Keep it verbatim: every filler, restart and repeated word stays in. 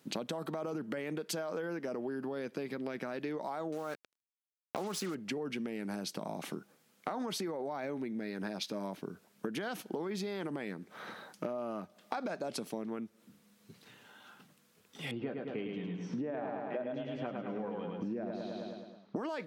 So I talk about other bandits out there that got a weird way of thinking like I do. I want, I want to see what Georgia man has to offer. I want to see what Wyoming man has to offer. Or Jeff, Louisiana man. Uh, I bet that's a fun one. Yeah, you got Cajuns. Yeah. And then you just have New Orleans. Yes. We're like